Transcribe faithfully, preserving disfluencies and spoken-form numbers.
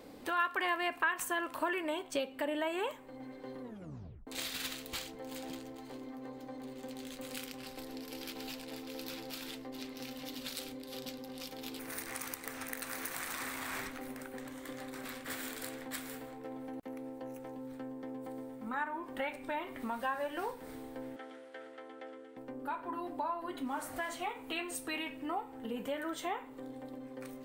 તો આપણે હવે પાર્સલ ખોલીને ચેક કરી લઈએ। મારું ટ્રેક પેન્ટ મગાવેલું કપડું બહુ જ મસ્ત છે, ટીમ સ્પિરિટનું લીધેલું છે।